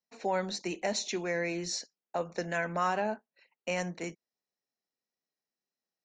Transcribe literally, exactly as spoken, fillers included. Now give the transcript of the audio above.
forms the estuaries of the Narmada and the